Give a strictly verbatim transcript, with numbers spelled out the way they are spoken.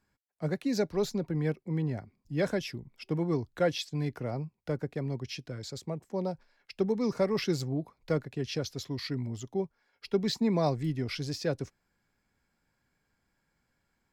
А какие запросы, например, у меня? Я хочу, чтобы был качественный экран, так как я много читаю со смартфона, чтобы был хороший звук, так как я часто слушаю музыку, чтобы снимал видео шестьдесят эф пи эс.